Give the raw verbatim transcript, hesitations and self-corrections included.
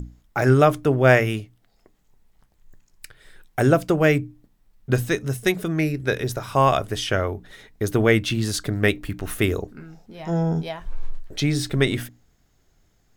I loved the way. I loved the way. The th- the thing for me that is the heart of the show is the way Jesus can make people feel. Mm, yeah, mm. yeah. Jesus can make you. F-